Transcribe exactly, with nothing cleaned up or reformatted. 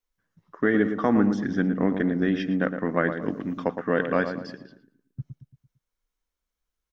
Creative Commons is an organization that provides open copyright licenses.